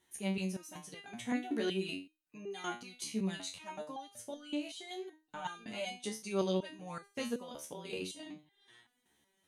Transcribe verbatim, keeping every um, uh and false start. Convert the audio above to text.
skin being so sensitive, I'm trying to really not do too much chemical exfoliation um, and just do a little bit more physical exfoliation.